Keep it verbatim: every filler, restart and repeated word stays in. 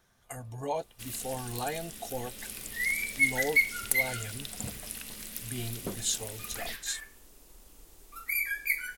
are brought before Lion Court, Lord Lion being the sole judge.